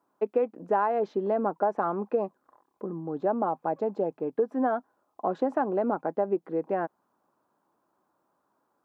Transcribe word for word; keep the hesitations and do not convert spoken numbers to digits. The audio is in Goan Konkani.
जॅकेट जाय आशिल्लें म्हाका सामकें, पूण म्हज्या मापाचें जॅकेटूच ना अशें सांगलें म्हाका त्या विक्रेत्यान.